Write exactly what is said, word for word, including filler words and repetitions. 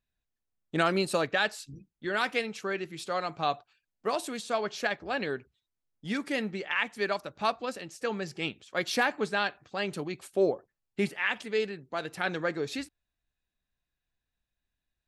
You know what I mean? So like that's, you're not getting traded if you start on PUP, but also we saw with Shaq Leonard, you can be activated off the PUP list and still miss games, right? Shaq was not playing till week four. He's activated by the time the regular season